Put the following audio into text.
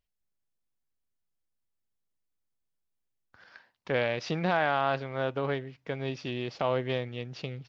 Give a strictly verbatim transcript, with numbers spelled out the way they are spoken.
对，心态啊什么的都会跟着一起稍微变年轻。